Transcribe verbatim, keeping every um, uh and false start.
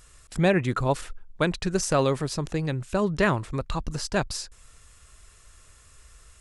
Merodukov went to the cellar for something and fell down from the top of the steps.